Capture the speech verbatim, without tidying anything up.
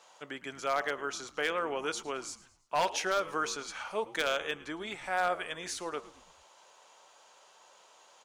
It'll be Gonzaga versus Baylor. Well, this was Ultra versus Hoka. And do we have any sort of